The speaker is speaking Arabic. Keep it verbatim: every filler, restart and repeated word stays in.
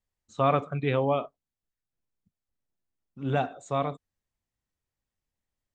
صارت عندي هواء. لا، صارت